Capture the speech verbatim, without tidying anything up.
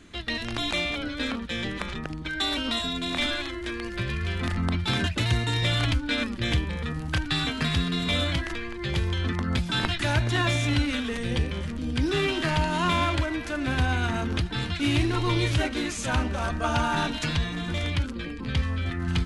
Sanga bantu